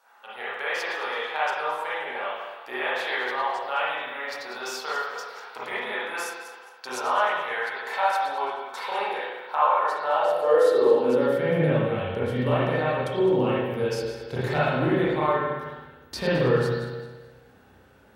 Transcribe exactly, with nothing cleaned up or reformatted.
And here, basically, it has no fingernail. The edge here is almost ninety degrees to this surface. The beauty of this design here is it cuts wood clean. However, it's not as versatile as our fingernail knife. But if you'd like to have a tool like this to cut really hard timbers